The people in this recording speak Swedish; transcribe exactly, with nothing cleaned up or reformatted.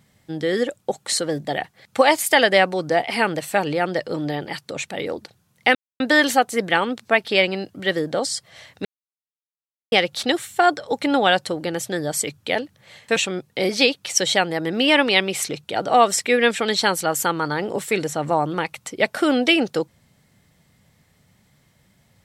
dyr och så vidare. På ett ställe där jag bodde hände följande under en ettårsperiod. En bil sattes i brand på parkeringen bredvid oss. Nerknuffad och några tog hennes nya cykel. För som gick så kände jag mig mer och mer misslyckad, avskuren från en känsla av sammanhang och fylldes av vanmakt. Jag kunde inte